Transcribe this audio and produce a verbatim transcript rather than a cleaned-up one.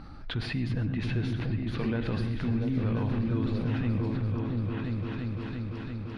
to cease and desist, so let us do neither of those things.